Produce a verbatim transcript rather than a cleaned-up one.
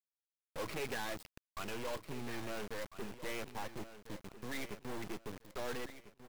Okay guys, I know y'all came in uh, there up in the day. If I could three before we get them started.